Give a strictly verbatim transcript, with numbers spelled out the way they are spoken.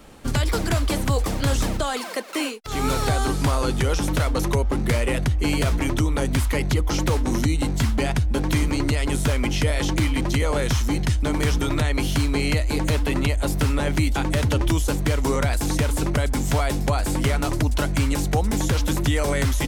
Только громкий звук нужен только ты. Темнота, друг молодежи, стробоскопы горят, и я приду на дискотеку, чтобы увидеть тебя. Да ты меня не замечаешь или делаешь вид, но между нами химия, и это не остановить. А эта туса в первый раз в сердце пробивает бас. Я на утро и не вспомню все, что сделаем сейчас.